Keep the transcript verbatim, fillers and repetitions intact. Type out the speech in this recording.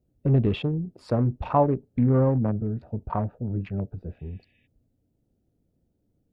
In addition, some Politburo members hold powerful regional positions.